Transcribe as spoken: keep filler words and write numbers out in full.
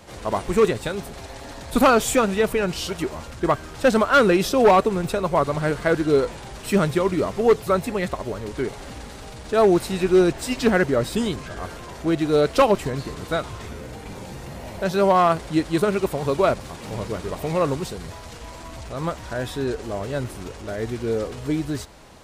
好吧，不修剪箱子，所以它的续航时间非常持久啊，对吧？像什么暗雷兽啊、动能枪的话，咱们还有还有这个续航焦虑啊。不过子弹基本也打不完就对了。这样武器这个机制还是比较新颖的啊，为这个赵全点个赞。但是的话，也也算是个缝合怪吧，啊，缝合怪对吧？缝合了龙神，咱们还是老样子来这个 V 字形。